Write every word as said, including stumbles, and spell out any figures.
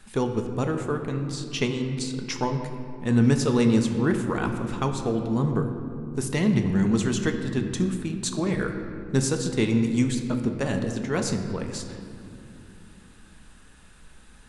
filled with butter firkins, chains, a trunk, and a miscellaneous riffraff of household lumber. The standing room was restricted to two feet square, necessitating the use of the bed as a dressing place.